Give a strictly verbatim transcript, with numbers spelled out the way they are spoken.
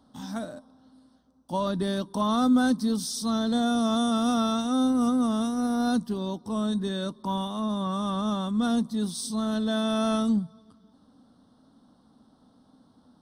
قد قامت الصلاة قد قامت الصلاة